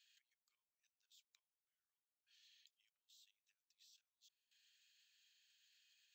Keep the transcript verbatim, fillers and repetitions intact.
there you go. In this bone marrow, you will see that the cells